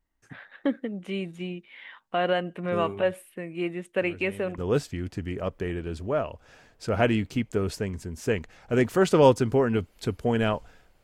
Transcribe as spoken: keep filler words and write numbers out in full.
जी जी। और अंत में So वापस ये जिस तरीके से and the उनको। list view to be updated as well. So how do you keep those things in sync? I think first of all, it's important to, to point out